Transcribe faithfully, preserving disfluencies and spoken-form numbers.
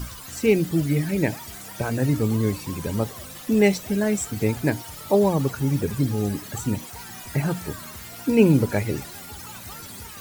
ꯁꯦꯟ ꯄꯨꯒꯦ ꯍꯥꯏꯅ ꯇꯥꯟꯅꯔꯤꯕ ꯃꯤꯑꯣꯏꯁꯤꯡꯒꯤꯗꯃꯛ ꯅꯦꯁꯅꯦꯂꯥꯏꯖ ꯕꯦꯡꯛꯅ ꯑꯋꯥꯕ ꯈꯪꯕꯤꯗꯕꯒꯤ ꯃꯑꯣꯡ ꯑꯁꯤꯅ ꯑꯩꯍꯥꯛꯄꯨ ꯅꯤꯡꯕ ꯀꯥꯏꯍꯜꯂꯤ꯫